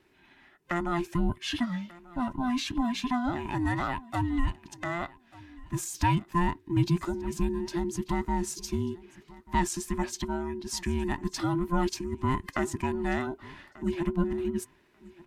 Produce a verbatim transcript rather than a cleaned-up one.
And I thought, should I? Why should, why should I? And then I, I looked at the state that MediaCom was in in terms of diversity versus the rest of our industry. And at the time of writing the book, as again now, we had a woman who was